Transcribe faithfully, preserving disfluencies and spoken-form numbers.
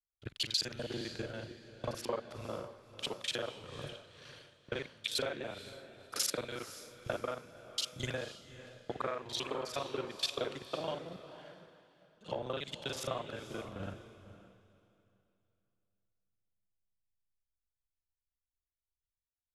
Kimsenin ne dediğine, nasıl baktığına çok şey yapmıyorlar. Ve güzel yani. Kıskanıyorum. Yani ben yine o kadar huzurlu olsam da bitişler gitti ama onların gitmesini anlayabiliyorum yani.